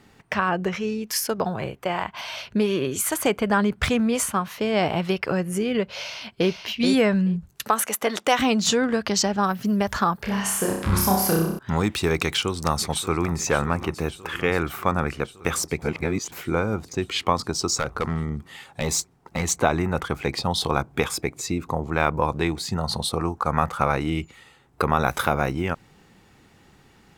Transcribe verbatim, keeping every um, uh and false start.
cadrée, tout ça. Bon, elle était à- mais ça, c'était dans les prémices, en fait, avec Odile. Et puis, Et euh, je pense que c'était le terrain de jeu là, que j'avais envie de mettre en place pour son solo. Oui, puis il y avait quelque chose dans son solo initialement qui était très le fun avec la perspective. Il y avait ce fleuve, tu sais, puis je pense que ça, ça a comme inst- installé notre réflexion sur la perspective qu'on voulait aborder aussi dans son solo, comment travailler, comment la travailler.